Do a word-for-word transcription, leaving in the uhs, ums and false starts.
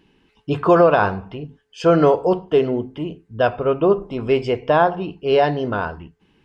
I coloranti sono ottenuti da prodotti vegetali e animali.